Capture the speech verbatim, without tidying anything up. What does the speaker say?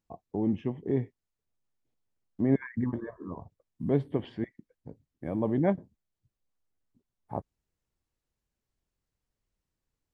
ونشوف ايه مين اللي هيجيب اللي يعمل بيست اوف ثلاثة. يلا بينا.